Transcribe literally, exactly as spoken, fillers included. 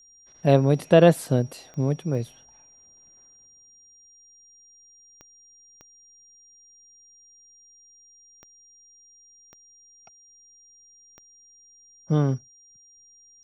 É muito interessante, muito mesmo. Hum,